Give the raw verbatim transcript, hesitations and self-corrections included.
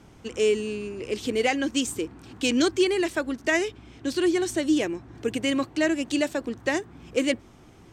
El, el general nos dice que no tiene las facultades, nosotros ya lo sabíamos, porque tenemos claro que aquí la facultad es del